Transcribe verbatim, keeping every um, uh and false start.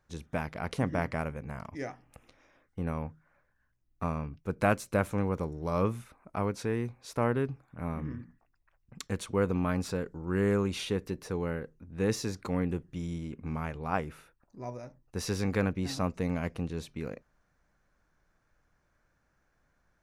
just back. I can't back out of it now. Yeah. You know, um, but that's definitely where the love, I would say, started. Um, mm-hmm. It's where the mindset really shifted to where this is going to be my life. Love that. This isn't going to be yeah. something I can just be like,